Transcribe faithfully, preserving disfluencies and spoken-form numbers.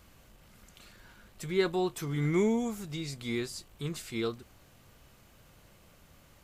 to be able to remove these gears in field